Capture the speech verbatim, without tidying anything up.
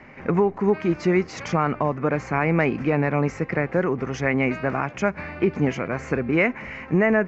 Vuk Vukićević, član odbora sajma i generalni sekretar Udruženja izdavača i knjižara Srbije, Nenad